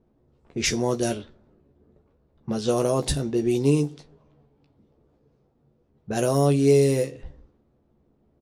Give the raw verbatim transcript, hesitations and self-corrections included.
که شما در مزارات هم ببینید، برای